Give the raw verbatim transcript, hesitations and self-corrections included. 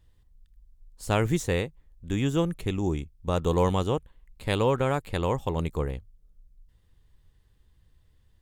চাৰ্ভিচে দুয়োজন খেলুৱৈ বা দলৰ মাজত খেলৰ দ্বাৰা খেলৰ সলনি কৰে।